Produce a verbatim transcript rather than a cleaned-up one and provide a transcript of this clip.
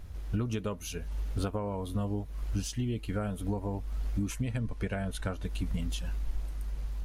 Ludzie dobrzy! Zawołał znowu, życzliwie kiwając głową i uśmiechem popierając każde kiwnięcie.